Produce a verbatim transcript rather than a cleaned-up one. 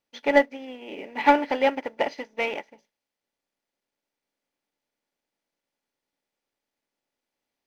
المشكلة دي نحاول نخلّيها ما تبدأش إزاي أساسًا؟